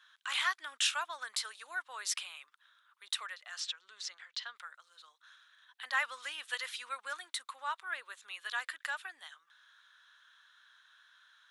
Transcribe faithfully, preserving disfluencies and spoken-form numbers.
I had no trouble until your boys came, retorted Esther, losing her temper a little. And I believe that if you were willing to cooperate with me, that I could govern them.